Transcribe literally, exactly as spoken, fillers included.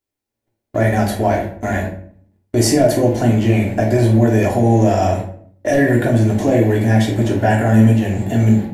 Right now it's white. All right. But see how it's real plain Jane. Like this is where the whole uh, editor comes into play, where you can actually put your background image and, and